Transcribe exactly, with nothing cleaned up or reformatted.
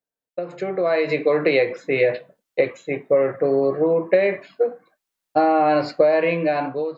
Substitute y is equal to x here. X equal to root x. Uh, squaring on both